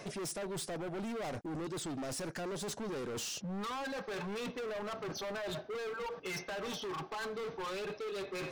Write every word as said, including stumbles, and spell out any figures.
Manifiesta Gustavo Bolívar, uno de sus más cercanos escuderos. No le permiten a una persona del pueblo estar usurpando el poder que le pertenece